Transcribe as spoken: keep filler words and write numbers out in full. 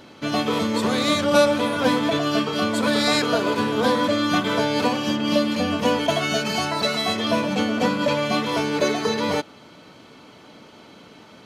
Sweet little lady, sweet little lady.